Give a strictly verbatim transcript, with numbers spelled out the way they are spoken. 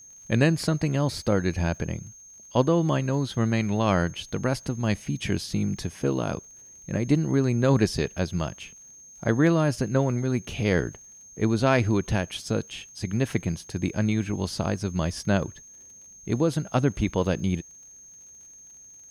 And then something else started happening. Although my nose remained large, the rest of my features seemed to fill out, and I didn't really notice it as much. I realized that no one really cared. It was I who attached such significance to the unusual size of my snout. It wasn't other people that needed